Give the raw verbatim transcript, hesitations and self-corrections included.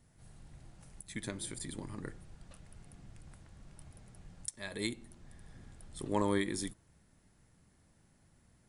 two times fifty is one hundred. Add eight. So one oh eight is equal